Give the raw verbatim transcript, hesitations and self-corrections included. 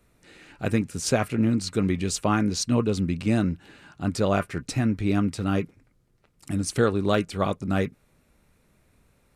I think this afternoon is going to be just fine. The snow doesn't begin until after ten p.m. tonight, and it's fairly light throughout the night.